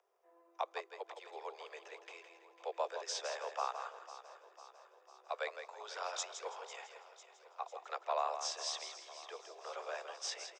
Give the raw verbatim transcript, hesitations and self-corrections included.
aby obdivuhodnými triky pobavili svého pána. A venku září ohně a okna paláce svítí do únorové noci.